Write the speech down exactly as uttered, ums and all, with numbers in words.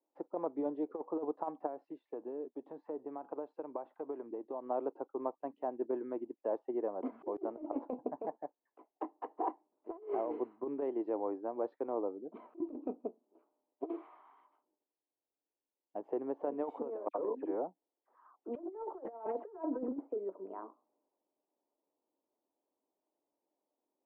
Tıklama bir önceki okula bu tam tersi işledi. Bütün sevdiğim arkadaşlarım başka bölümdeydi. Onlarla takılmaktan kendi bölüme gidip derse giremedim. O yüzden ama bu, bunu da eleyeceğim o yüzden. Başka ne olabilir? Yani senin mesela ne okula devam ettiriyor? Benim ne okula devam ettiriyor? Ben bölümü seviyorum ya.